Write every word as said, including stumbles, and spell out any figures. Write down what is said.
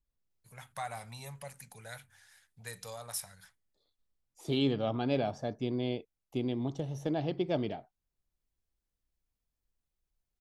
películas para mí en particular de toda la saga. Sí, de todas maneras, o sea, tiene, tiene muchas escenas épicas. Mira,